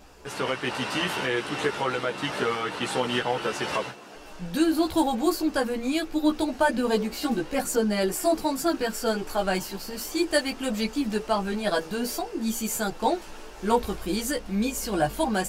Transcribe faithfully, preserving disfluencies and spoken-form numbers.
C'est répétitif et toutes les problématiques qui sont inhérentes à ces travaux. Deux autres robots sont à venir, pour autant pas de réduction de personnel. cent trente-cinq personnes travaillent sur ce site avec l'objectif de parvenir à deux cents d'ici cinq ans. L'entreprise mise sur la formation.